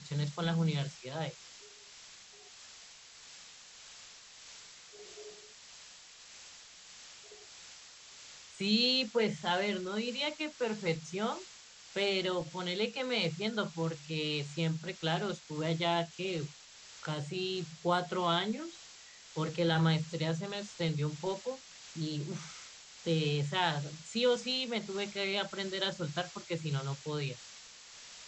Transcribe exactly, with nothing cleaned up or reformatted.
con las universidades. Sí, pues a ver, no diría que perfección, pero ponele que me defiendo porque siempre, claro, estuve allá que casi cuatro años, porque la maestría se me extendió un poco y uf, te- o sea, sí o sí me tuve que aprender a soltar porque si no, no podía.